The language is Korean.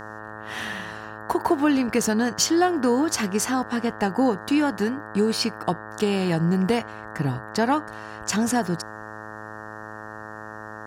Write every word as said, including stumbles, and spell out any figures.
코코볼님께서는 신랑도 자기 사업하겠다고 뛰어든 요식업계였는데 그럭저럭 장사도